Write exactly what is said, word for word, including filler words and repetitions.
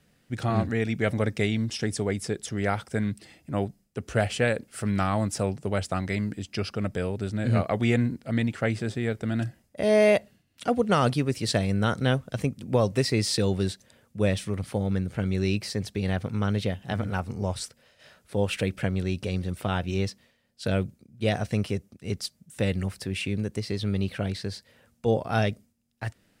We can't mm. really, we haven't got a game straight away to, to react. And, you know, the pressure from now until the West Ham game is just going to build, isn't it? Mm-hmm. Are, are we in a mini crisis here at the minute? Uh, I wouldn't argue with you saying that, no. I think, well, this is Silva's worst run of form in the Premier League since being Everton manager. Mm-hmm. Everton haven't lost four straight Premier League games in five years. So, yeah, I think it it's fair enough to assume that this is a mini crisis. But I, I